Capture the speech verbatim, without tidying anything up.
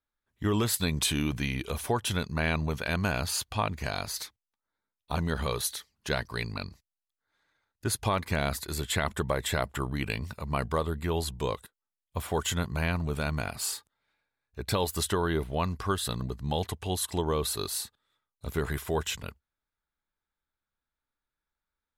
You're listening to the A Fortunate Man with M S podcast. I'm your host, Jack Greenman. This podcast is a chapter-by-chapter reading of my brother Gil's book, A Fortunate Man with M S. It tells the story of one person with multiple sclerosis, a very fortunate.